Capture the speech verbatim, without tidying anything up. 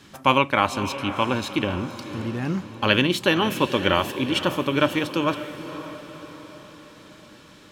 Pavel Krásenský. Pavle, hezký den. Dobrý den. Ale vy nejste jenom fotograf, i když ta fotografie z toho vás